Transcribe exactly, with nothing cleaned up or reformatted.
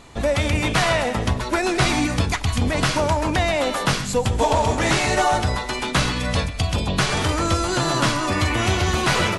Baby, with me you got to make romance, so pour it on.